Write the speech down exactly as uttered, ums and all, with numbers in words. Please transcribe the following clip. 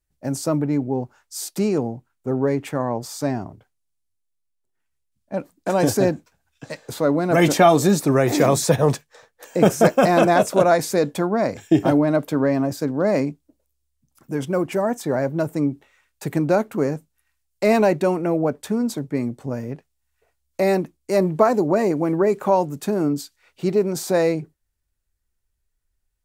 and somebody will steal the Ray Charles sound. And, and I said, so I went up Ray to, Charles is the Ray Charles sound. Exactly, and that's what I said to Ray. Yeah. I went up to Ray and I said, Ray, there's no charts here. I have nothing to conduct with, and I don't know what tunes are being played. And, and by the way, when Ray called the tunes, he didn't say,